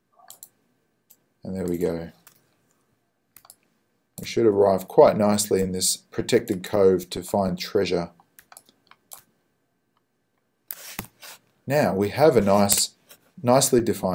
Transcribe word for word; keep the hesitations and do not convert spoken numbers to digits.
And there we go. We should arrive quite nicely in this protected cove to find treasure. Now we have a nice, nicely defined